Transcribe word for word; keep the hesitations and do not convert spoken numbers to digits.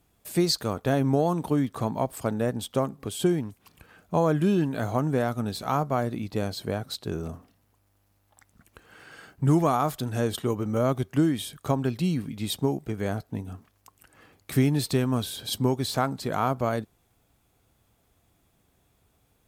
Fisker, der i morgengryet kom op fra nattens dont på søen, og af lyden af håndværkernes arbejde i deres værksteder. Nu hvor aften havde sluppet mørket løs, kom der liv i de små beværtninger. Kvindestemmers smukke sang til arbejde